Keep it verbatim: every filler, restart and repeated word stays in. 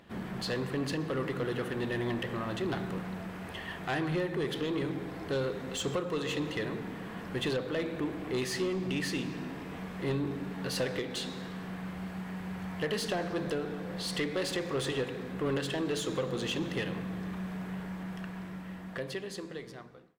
Saint Vincent Pallotti College of Engineering and Technology, Nagpur. I am here to explain you the superposition theorem, which is applied to A C and D C in the circuits. Let us start with the step-by-step procedure to understand this superposition theorem. Consider a simple example.